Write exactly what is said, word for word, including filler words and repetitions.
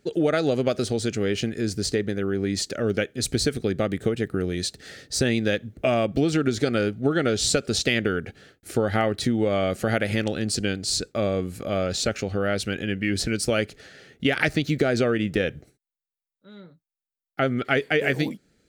what I love about this whole situation is the statement they released, or that specifically Bobby Kotick released, saying that uh, Blizzard is gonna we're gonna set the standard for how to uh, for how to handle incidents of uh, sexual harassment and abuse, and it's like, yeah, I think you guys already did. Mm. I'm, I I, I think